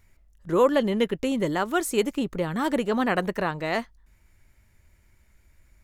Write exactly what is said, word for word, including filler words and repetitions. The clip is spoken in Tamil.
ரோட்ல நின்னுகிட்டு இந்த லவ்வர்ஸ் எதுக்கு இப்படி அநாகரிகமா நடந்துக்கறாங்க?